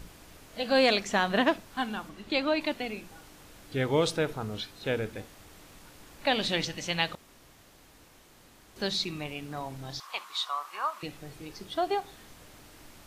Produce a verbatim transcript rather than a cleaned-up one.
Εγώ η Αλεξάνδρα. Ανάποδα. Και εγώ η Κατερίνα. Και εγώ ο Στέφανος. Χαίρετε. Καλώς ορίσατε σε ένα ακόμα. Στο σημερινό μας επεισόδιο, διαφορετικό επεισόδιο,